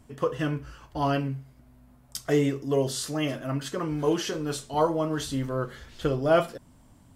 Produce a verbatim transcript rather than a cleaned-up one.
put him on a little slant. And I'm just going to motion this R one receiver to the left.